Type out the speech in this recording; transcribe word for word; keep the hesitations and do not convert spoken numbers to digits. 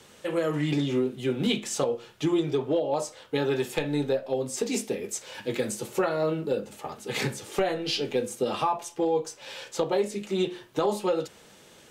They were really unique. So during the wars, where they're defending their own city-states against the, Fran uh, the France, against the French, against the Habsburgs. So basically, those were the